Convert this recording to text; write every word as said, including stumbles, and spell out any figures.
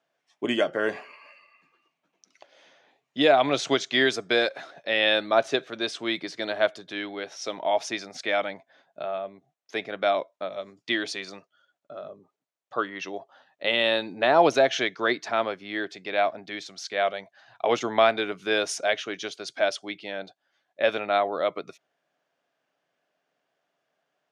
What do you got, Perry? Yeah, I'm going to switch gears a bit, and my tip for this week is going to have to do with some off-season scouting, um, thinking about um, deer season um, per usual. And now is actually a great time of year to get out and do some scouting. I was reminded of this actually just this past weekend. Evan and I were up at the